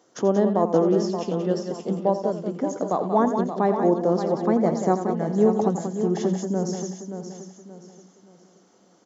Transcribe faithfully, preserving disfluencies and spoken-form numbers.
Tronan Lottery's changes is important because about one in five voters will find themselves in a new constitutional.